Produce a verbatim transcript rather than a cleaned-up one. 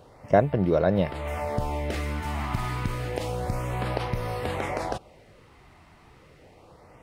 kan penjualannya.